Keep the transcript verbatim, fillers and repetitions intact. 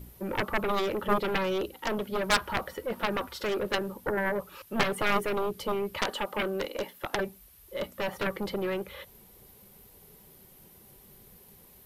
I'll probably include in my end of year wrap ups if I'm up to date with them, or my series I need to catch up on if I if they're still continuing.